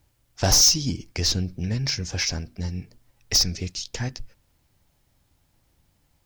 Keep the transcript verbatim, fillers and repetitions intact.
Was Sie gesunden Menschenverstand nennen, ist in Wirklichkeit